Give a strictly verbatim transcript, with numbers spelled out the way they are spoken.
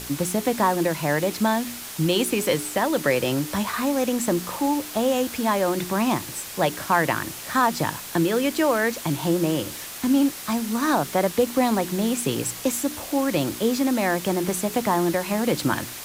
Pacific Islander Heritage Month, Macy's is celebrating by highlighting some cool A A P I-owned brands like Cardon, Kaja, Amelia George, and Hey Mave. I mean, I love that a big brand like Macy's is supporting Asian American and Pacific Islander Heritage Month.